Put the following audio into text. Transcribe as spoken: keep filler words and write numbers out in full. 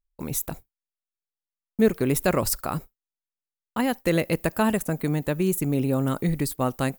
liikkumista. Myrkyllistä roskaa. Ajattele, että kahdeksankymmentäviisi miljoonaa Yhdysvaltain